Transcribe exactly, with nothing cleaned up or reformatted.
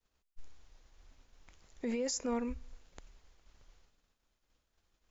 вес норм